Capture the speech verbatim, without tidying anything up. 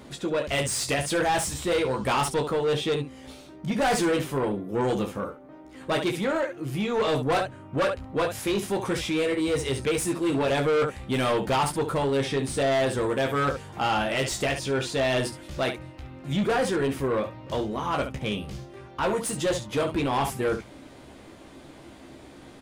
to what Ed Stetzer has to say or Gospel Coalition, you guys are in for a world of hurt. Like, if your view of what what what faithful Christianity is is basically whatever, you know, Gospel Coalition says or whatever uh, Ed Stetzer says, like, you guys are in for a, a lot of pain. I would suggest jumping off their